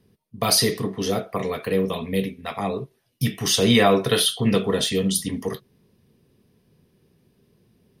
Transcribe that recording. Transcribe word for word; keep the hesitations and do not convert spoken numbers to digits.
Va ser proposat per la Creu del Mèrit Naval i posseïa altres condecoracions d'importància.